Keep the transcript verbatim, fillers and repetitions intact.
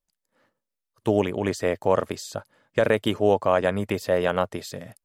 Tuuli ulisee korvissa ja reki huokaa ja nitisee ja natisee.